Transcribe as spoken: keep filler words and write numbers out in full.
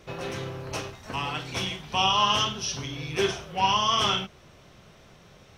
On Yvonne, the sweetest one.